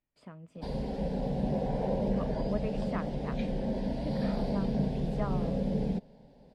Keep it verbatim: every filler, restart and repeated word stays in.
相近。我我得想一下，这个好像比较